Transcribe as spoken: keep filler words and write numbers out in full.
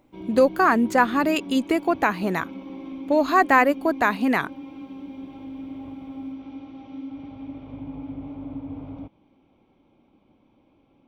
ᱫᱚᱠᱟᱱ ᱡᱟᱦᱟᱸᱨᱮ ᱤᱛᱟᱹ ᱠᱚ ᱛᱟᱦᱮᱱᱟ, ᱯᱚᱦᱟ ᱫᱟᱨᱮ ᱠᱚ ᱛᱟᱦᱮᱱᱟ,